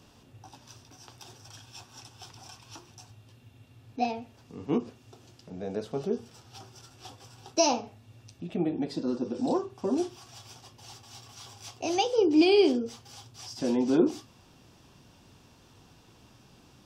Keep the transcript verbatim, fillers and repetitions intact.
There. Mm-hmm. And then this one too? There. You can mix it a little bit more for me? It's making blue. It's turning blue?